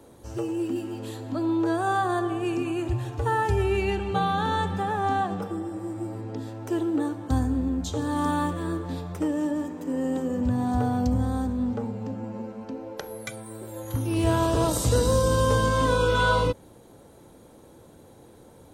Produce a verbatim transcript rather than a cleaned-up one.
Mengalir air mataku karena pancaran ketenanganmu, ya Rasul.